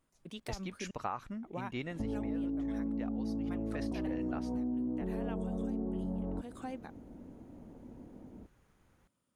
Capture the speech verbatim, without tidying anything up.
Es gibt Sprachen, in denen sich mehrere Typen der Ausrichtung feststellen lassen.